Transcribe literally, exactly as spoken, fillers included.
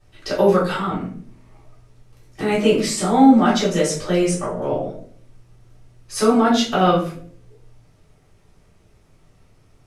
to overcome. And I think so much of this plays a role. So much of